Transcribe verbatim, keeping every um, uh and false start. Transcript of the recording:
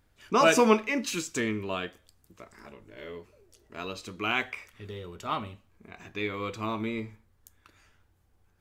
Not but, someone interesting like, I don't know, Aleister Black. Hideo Itami. Yeah, Hideo Itami.